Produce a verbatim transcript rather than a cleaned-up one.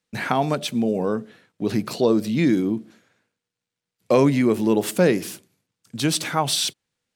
how much more will he clothe you, O you of little faith? Just how